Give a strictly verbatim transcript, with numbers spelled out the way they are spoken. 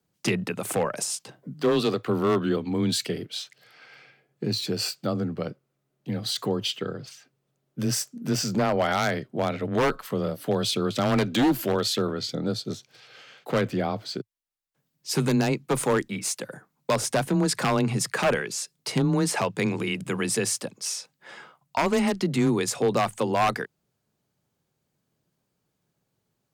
did to the forest. Those are the proverbial moonscapes. It's just nothing but, you know, scorched earth. This this is not why I wanted to work for the Forest Service. I want to do Forest Service, and this is quite the opposite. So the night before Easter, while Stefan was calling his cutters, Tim was helping lead the resistance. All they had to do was hold off the loggers.